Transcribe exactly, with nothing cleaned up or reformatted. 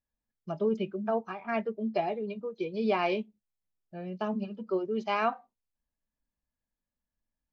Mà tôi thì cũng đâu phải ai tôi cũng kể được những câu chuyện như vậy, rồi người ta không hiểu tôi cười tôi sao.